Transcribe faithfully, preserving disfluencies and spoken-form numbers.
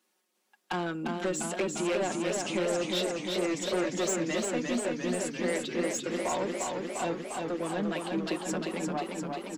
Um, this um, idea that miscarriage is, or this myth, I think that miscarriage is the fault of, of the woman, like you did something wrong.